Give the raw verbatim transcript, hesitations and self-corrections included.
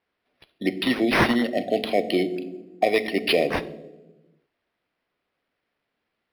Les Pivots signent un contrat de avec le Jazz.